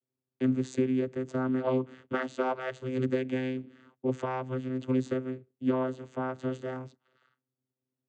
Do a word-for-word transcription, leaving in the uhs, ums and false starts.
in the city at that time. And oh, Matt Schaub actually ended that game with five hundred twenty-seven yards and five touchdowns.